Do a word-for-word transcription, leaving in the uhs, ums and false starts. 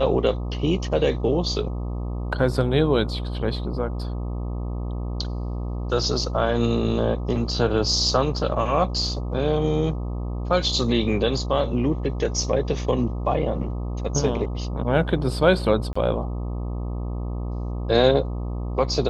oder Peter der Große? Kaiser Nero hätte ich vielleicht gesagt. Das ist eine interessante Art, ähm, falsch zu liegen, denn es war Ludwig der Zweite von Bayern, Hm. tatsächlich. Ja, okay, das weißt du als Bayer. Äh, Gott sei Dank.